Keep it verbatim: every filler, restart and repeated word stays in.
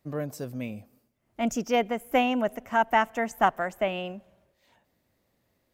remembrance of me. And he did the same with the cup after supper, saying,